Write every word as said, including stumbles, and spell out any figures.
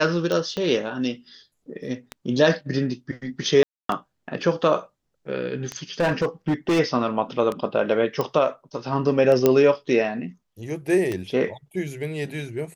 yazı biraz şey ya hani e, illa ki bilindik büyük bir şey ama yani çok da e, nüfustan çok büyük değil sanırım hatırladığım kadarıyla. Ve çok da tanıdığım Elazığlı yoktu yani. Yo değil. Şey altı yüz bin yedi yüz bin